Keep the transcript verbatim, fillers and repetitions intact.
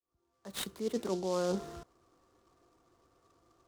а четыре другое